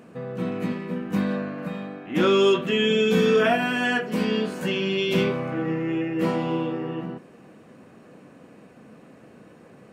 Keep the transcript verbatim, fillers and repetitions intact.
You'll do as you see fit.